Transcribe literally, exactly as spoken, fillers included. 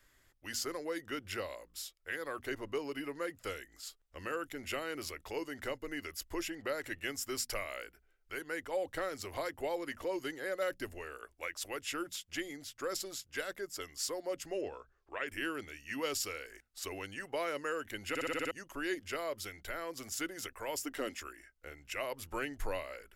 We sent away good jobs and our capability to make things. American Giant is a clothing company that's pushing back against this tide. They make all kinds of high-quality clothing and activewear, like sweatshirts, jeans, dresses, jackets, and so much more, right here in the U S A. So when you buy American Giant, you create jobs in towns and cities across the country, and jobs bring pride.